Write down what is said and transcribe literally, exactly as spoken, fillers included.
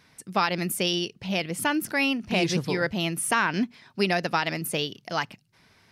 vitamin C paired with sunscreen, paired Beautiful. with European sun, we know that vitamin C like